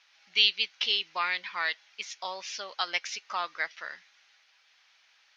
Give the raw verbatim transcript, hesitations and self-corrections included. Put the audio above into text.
David K. Barnhart is also a lexicographer.